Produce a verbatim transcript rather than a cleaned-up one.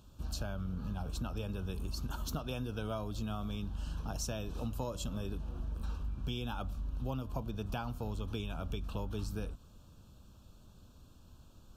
But, um, you know, it's not the end of the it's not, it's not the end of the road. You know what I mean? Like I say, unfortunately, being at a, one of probably the downfalls of being at a big club is that